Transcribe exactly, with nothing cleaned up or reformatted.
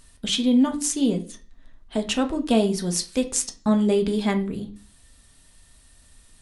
or she did not see it. Her troubled gaze was fixed on Lady Henry.